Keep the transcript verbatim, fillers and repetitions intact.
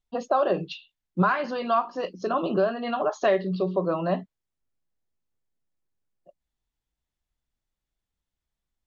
restaurante. Mas o inox, se não me engano, ele não dá certo no seu fogão, né?